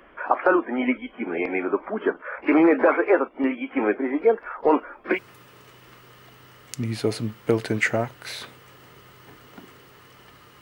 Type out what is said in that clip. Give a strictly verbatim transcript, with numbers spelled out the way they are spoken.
абсолютно нелегитимный, я имею в виду Путин, тем не менее даже этот нелегитимный президент, он... These are some built-in tracks.